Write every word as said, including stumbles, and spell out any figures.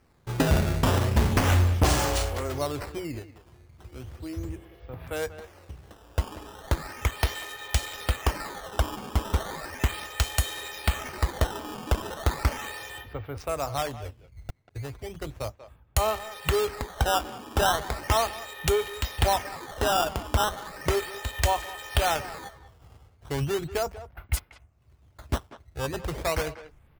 On va voir le swing. Le swing, ça fait... Ça fait ça la ride. Et ça se compte comme ça. un, deux, trois, quatre. un, deux, trois, quatre. un, deux, trois, quatre. Sur le deux et le quatre, on va mettre le farlet.